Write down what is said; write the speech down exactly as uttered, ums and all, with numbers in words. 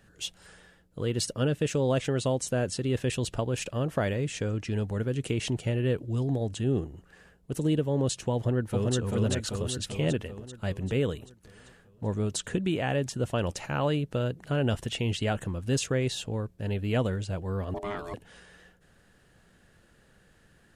The latest unofficial election results that city officials published on Friday show Juneau Board of Education candidate Will Muldoon with a lead of almost twelve hundred votes over the next closest candidate, Ivan Bailey. More votes could be added to the final tally, but not enough to change the outcome of this race or any of the others that were on the ballot.